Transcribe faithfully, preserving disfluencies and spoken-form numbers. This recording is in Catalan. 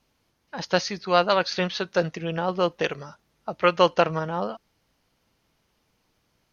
Està situada a l'extrem septentrional del terme, a prop del termenal